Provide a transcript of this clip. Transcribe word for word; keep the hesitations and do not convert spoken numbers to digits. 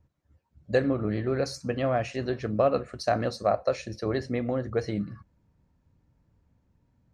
Dda Lmulud ilul ass tmanya u ɛecrin deg Ǧember alef u ttɛemya u seεṭac deg Tewrirt Mimun deg At Yanni.